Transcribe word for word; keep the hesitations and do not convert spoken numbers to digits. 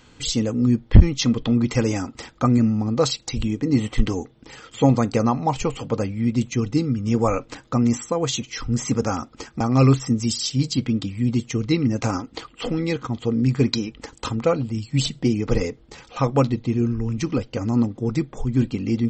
신라 의 편칭부 동기텔량 강연 만다식 특유빈 이주튼도 송장견나 마쇼 소보다 유디 조르딘 미니월 강인 사워식 중시보다 망알로 신지 시지빈기 유디 조르딘 미나타 총일 강소 미거기 탐자 리유시 배여버래 학벌들이 론죽라 견나는 고디 포유기 리든